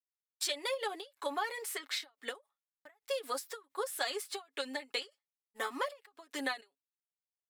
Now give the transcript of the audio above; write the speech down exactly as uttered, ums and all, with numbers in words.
చెన్నైలోని కుమారన్ సిల్క్ షాప్లో ప్రతి వస్తువుకు సైజ్ చార్ట్ ఉందంటే నమ్మలేకపోతున్నాను.